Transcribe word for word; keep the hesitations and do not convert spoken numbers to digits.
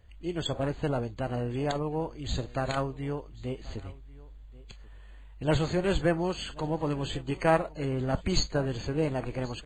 y nos aparece la ventana de diálogo insertar audio de C D. En las opciones vemos cómo podemos indicar eh, la pista del C D en la que queremos